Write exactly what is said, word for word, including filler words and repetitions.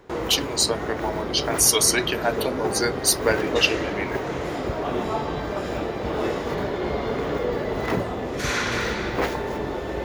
چی نسبت به مامانش حساسه که حتی حاضر نیست بدیهاشو ببینه.